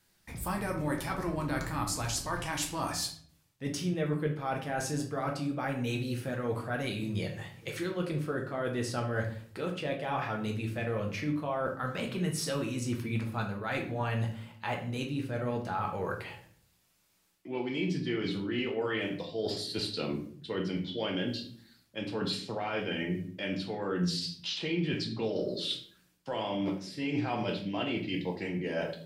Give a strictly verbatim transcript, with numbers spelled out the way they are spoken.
Find out more at Capital One dot com slash Sparkcash Plus. The Team Never Quit podcast is brought to you by Navy Federal Credit Union. If you're looking for a car this summer, go check out how Navy Federal and TrueCar are making it so easy for you to find the right one at Navy Federal dot org. What we need to do is reorient the whole system towards employment and towards thriving and towards change its goals from seeing how much money people can get